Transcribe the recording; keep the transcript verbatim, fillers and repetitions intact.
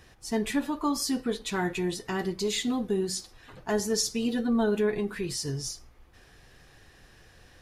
Centrifugal superchargers add additional boost as the speed of the motor increases.